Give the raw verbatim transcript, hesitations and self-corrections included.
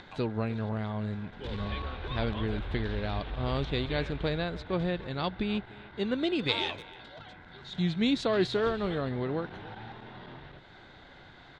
still running around and, you know, haven't really figured it out. Uh, okay, you guys can play that? Let's go ahead, and I'll be in the minivan. Excuse me? Sorry, sir. I know you're on your way to work.